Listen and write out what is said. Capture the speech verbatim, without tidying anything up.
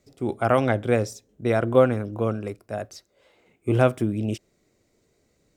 to a wrong address, they are gone and gone like that. You'll have to initiate